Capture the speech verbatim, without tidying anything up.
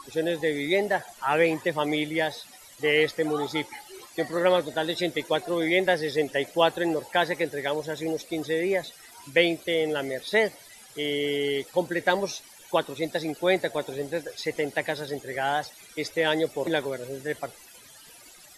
soluciones de vivienda a veinte familias de este municipio. De un programa total de ochenta y cuatro viviendas, sesenta y cuatro en Norcasia que entregamos hace unos quince días, veinte en La Merced. Eh, completamos cuatrocientas cincuenta, cuatrocientas setenta casas entregadas este año por la gobernación del departamento.